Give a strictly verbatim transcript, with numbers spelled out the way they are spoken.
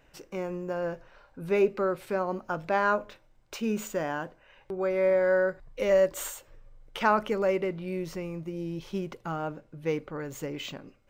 in the Vapor film about T SAT, where it's calculated using the heat of vaporization.